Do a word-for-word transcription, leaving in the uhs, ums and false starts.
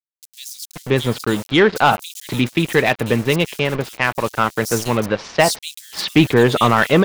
Business Group gears up to be featured at the Benzinga Cannabis Capital Conference as one of the set speakers on our M